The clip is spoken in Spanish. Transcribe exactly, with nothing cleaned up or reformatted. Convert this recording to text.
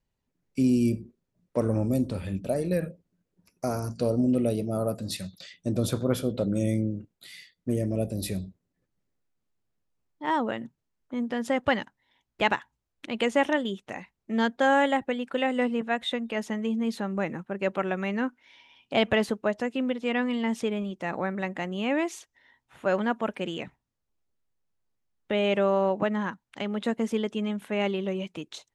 Y por los momentos el tráiler a todo el mundo le ha llamado la atención. Entonces por eso también me llamó la atención. Ah, bueno. Entonces, bueno, ya va. Hay que ser realistas. No todas las películas, los live action que hacen Disney son buenos, porque por lo menos el presupuesto que invirtieron en La Sirenita o en Blancanieves fue una porquería. Pero bueno, ajá, hay muchos que sí le tienen fe a Lilo y Stitch.